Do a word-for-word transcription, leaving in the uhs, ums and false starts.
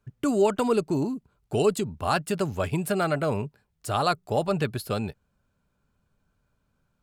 జట్టు ఓటములకు కోచ్ బాధ్యత వహించననడం చాలా కోపం తెప్పిస్తోంది.